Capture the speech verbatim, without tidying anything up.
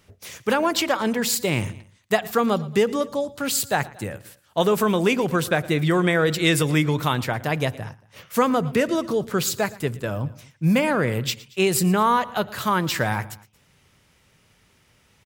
But I want you to understand that from a biblical perspective, although from a legal perspective, your marriage is a legal contract. I get that. From a biblical perspective, though, marriage is not a contract.